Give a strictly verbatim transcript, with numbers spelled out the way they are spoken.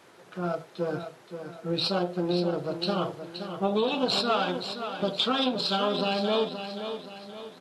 Uh, to recite the name of the town. On the other side, the train sounds I made